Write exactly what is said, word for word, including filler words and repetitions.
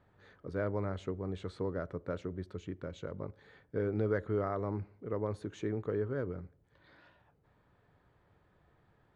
az elvonásokban és a szolgáltatások biztosításában. Növekvő államra van szükségünk a jövőben?